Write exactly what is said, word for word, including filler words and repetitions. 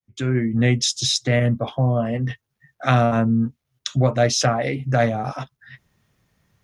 do needs to stand behind um, what they say they are.